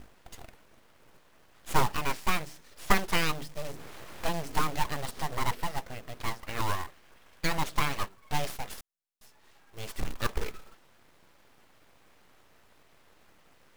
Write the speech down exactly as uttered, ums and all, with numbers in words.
So in a sense, sometimes these things don't get understood metaphysically because our understanding of basics needs to be upgraded.